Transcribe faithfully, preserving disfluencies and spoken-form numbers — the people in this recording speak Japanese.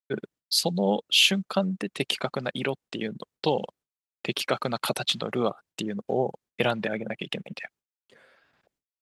う、その瞬間で的確な色っていうのと、的確な形のルアーっていうのを選んであげなきゃいけないんだよ。